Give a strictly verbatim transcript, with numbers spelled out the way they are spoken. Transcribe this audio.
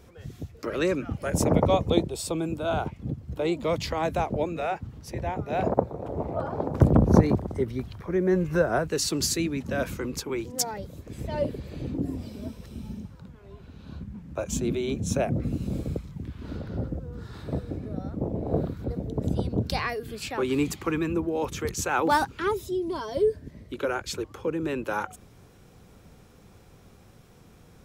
Brilliant. Let's have a go. Look, there's some in there. There you go. Try that one there. See that there? See, if you put him in there, there's some seaweed there for him to eat. Right. So. Let's see if he eats it. Get out of the shell. Well, you need to put him in the water itself. Well, as you know, you've got to actually put him in that.